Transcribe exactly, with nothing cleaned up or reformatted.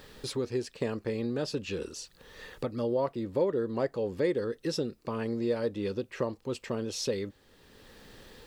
with his campaign messages. But Milwaukee voter Michael Vader isn't buying the idea that Trump was trying to save